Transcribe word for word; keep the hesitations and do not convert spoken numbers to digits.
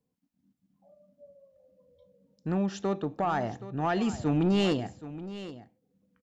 Ну что тупая, ну Алиса умнее.